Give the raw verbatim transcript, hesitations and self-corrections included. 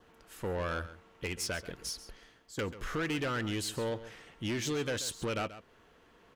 for eight seconds. So pretty darn useful. Usually they're split up